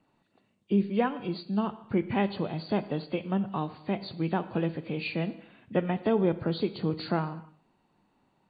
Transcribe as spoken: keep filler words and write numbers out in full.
If Young is not prepared to accept the statement of facts without qualification, the matter will proceed to trial.